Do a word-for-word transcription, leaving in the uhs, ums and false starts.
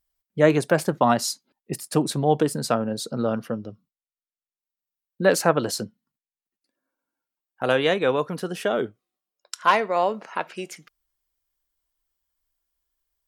Jaeger's best advice is to talk to more business owners and learn from them. Let's have a listen. Hello, Jaeger. Welcome to the show. Hi, Rob. Happy to be